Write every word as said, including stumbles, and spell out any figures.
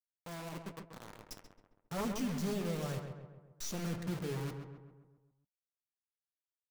How would you deal with like so many people